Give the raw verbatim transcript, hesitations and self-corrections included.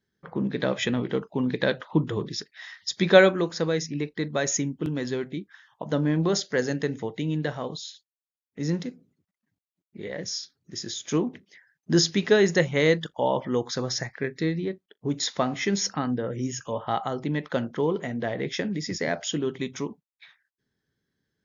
কোনকেইটা অপশ্যনৰ ভিতৰত কোনকেইটাত শুদ্ধ দিছে speaker of Lok Sabha is elected by simple majority of the members present and voting in the house, isn't it? Yes, this is true. The speaker is the head of Lok Sabha secretariat which functions under his or her ultimate control and direction. This is absolutely true.